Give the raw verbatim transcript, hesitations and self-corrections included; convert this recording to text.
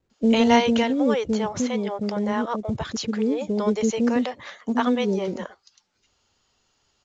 Elle a également été enseignante en art, en particulier dans des écoles arméniennes.